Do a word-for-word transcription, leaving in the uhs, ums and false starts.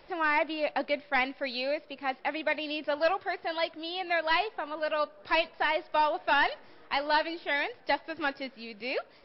The reason why I'd be a good friend for you is because everybody needs a little person like me in their life. I'm a little pint-sized ball of fun. I love insurance just as much as you do.